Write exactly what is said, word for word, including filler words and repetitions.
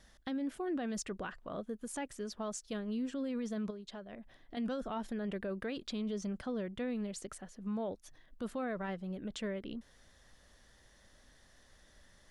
I'm informed by Mister Blackwell that the sexes whilst young usually resemble each other, and both often undergo great changes in color during their successive molts, before arriving at maturity.